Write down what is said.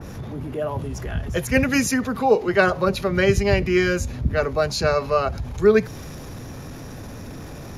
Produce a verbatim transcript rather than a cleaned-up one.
we could get all these guys. It's going to be super cool. We got a bunch of amazing ideas. We got a bunch of uh, really